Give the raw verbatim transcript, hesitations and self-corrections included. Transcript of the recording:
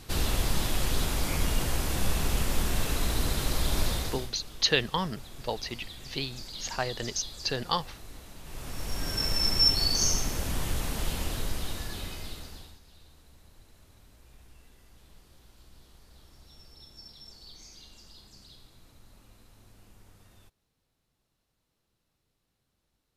Bulb's turn on voltage V is higher than its turn off.